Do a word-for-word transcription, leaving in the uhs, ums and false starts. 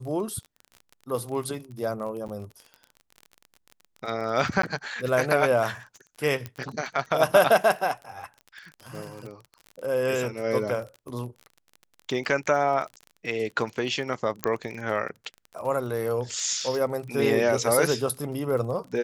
Bulls, los Bulls de Indiana, obviamente. Uh... De la N B A. ¿Qué? No, no. Eh, Esa no era. Los... ¿Quién canta eh, Confession of a Broken Heart? Órale, o, obviamente. Ni idea, ¿sabes? De Justin Bieber, ¿no? De,